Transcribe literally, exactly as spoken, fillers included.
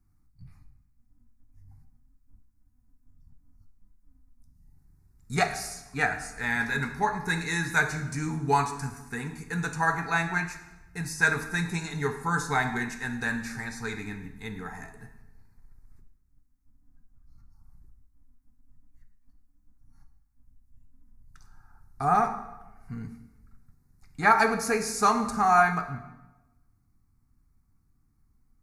Yes, yes, and an important thing is that you do want to think in the target language instead of thinking in your first language and then translating in, in your head. Uh, hmm. Yeah, I would say sometime